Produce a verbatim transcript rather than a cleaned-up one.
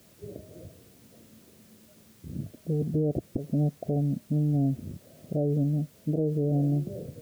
сбер познакомь меня с своими друзьями